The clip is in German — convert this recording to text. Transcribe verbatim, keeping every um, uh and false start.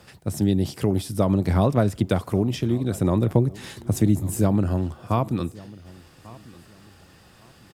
dass wir nicht chronisch zusammengehalten, weil es gibt auch chronische Lügen, das ist ein anderer Punkt, dass wir diesen Zusammenhang haben. Und